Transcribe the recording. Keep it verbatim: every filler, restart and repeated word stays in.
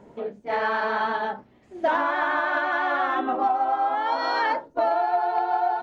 Сам